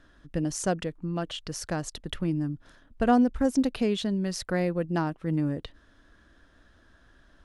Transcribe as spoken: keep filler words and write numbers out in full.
been a subject much discussed between them, but on the present occasion Miss Grey would not renew it.